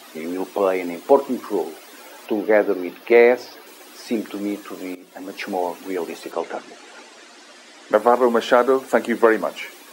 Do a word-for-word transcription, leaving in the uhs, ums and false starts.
It will play an important role. Together with gas, seem to me to be a much more realistic alternative. Navarro Machado, thank you very much.